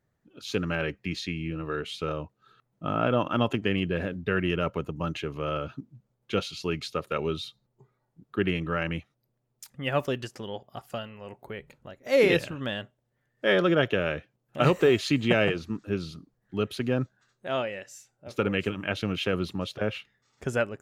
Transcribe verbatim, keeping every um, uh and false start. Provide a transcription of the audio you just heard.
cinematic D C universe. So uh, I don't I don't think they need to dirty it up with a bunch of uh, Justice League stuff that was gritty and grimy. Yeah, hopefully just a little a fun, little quick, like, hey, yeah. it's Superman. Hey, look at that guy. I hope they C G I his his lips again. Oh yes. Instead of, of making him asking him to shave his mustache. Because that looks